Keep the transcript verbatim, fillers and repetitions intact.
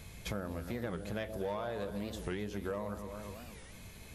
term. If you're going to connect Y, that means trees are growing.